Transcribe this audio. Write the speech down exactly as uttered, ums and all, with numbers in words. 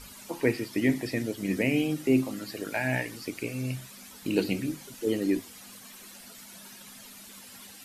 Pues este, yo empecé en dos mil veinte con un celular y no sé qué, y los invito, vayan a YouTube.